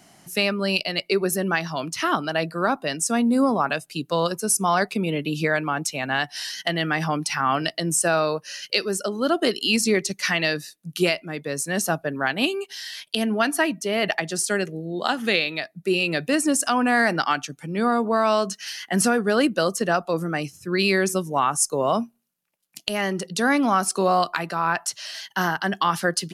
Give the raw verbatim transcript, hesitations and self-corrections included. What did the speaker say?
family, and it was in my hometown that I grew up in. So I knew a lot of people. It's a smaller community here in Montana and in my hometown. And so it was a little bit easier to kind of get my business up and running. And once I did, I just started loving being a business owner in the entrepreneur world. And so I really built it up over my three years of law school. And during law school, I got uh, an offer to